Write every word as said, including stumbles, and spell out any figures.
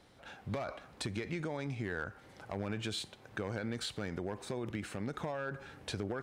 But to get you going here, I want to just go ahead and explain. The workflow would be from the card to the work